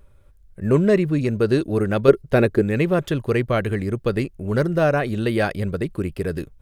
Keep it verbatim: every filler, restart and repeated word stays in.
நுண்ணறிவு என்பது ஒரு நபர் தனக்கு நினைவாற்றல் குறைபாடுகள் இருப்பதை உணர்ந்தாரா இல்லையா என்பதைக் குறிக்கிறது.